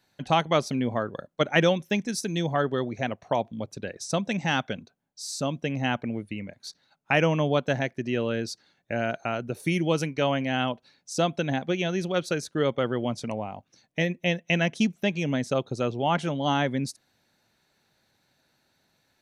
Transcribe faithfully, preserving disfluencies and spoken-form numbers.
and talk about some new hardware. But I don't think this is the new hardware we had a problem with today. Something happened. Something happened with vMix. I don't know what the heck the deal is. Uh, uh, the feed wasn't going out. Something happened. But, you know, these websites screw up every once in a while. And and, and I keep thinking to myself, because I was watching live and